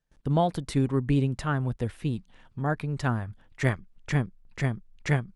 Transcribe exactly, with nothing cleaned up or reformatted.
The multitude were beating time with their feet, marking time, tramp, tramp, tramp, tramp.